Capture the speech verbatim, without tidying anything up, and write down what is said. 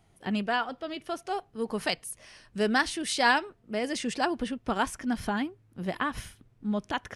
אני באה עוד פעם לתפוס אותו, והוא קופץ. ומשהו שם, באיזשהו שלב, הוא פשוט פרס כנפיים, ואף מוטט